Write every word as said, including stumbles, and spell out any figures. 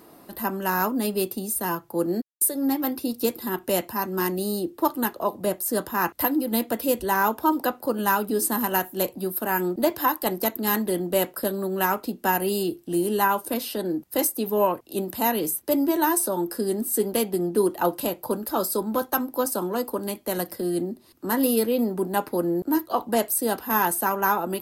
ทำลาวในเวทีสากลซึ่งในวันที่เจ็ด ห้า แปดผ่านมานี้พวกนักออกแบบเสื้อผ้าทั้งอยู่ในประเทศลาวพร้อมกับคนลาวอยู่สหรัฐและอยู่ฝรั่งได้พากันจัดงานเดินแบบเครื่องนุ่งลาวที่ปารีสหรือ Lao Fashion Festival in Paris เป็นเวลาสองคืนซึ่งได้ดึงดูดเอาแขกคนเข้าสมบ่ต่ำกว่าสองร้อยคนในแต่ละคืนมาลีรินบุญพลนักออกแบบเสื้อผ้าชาวลาวอเมริ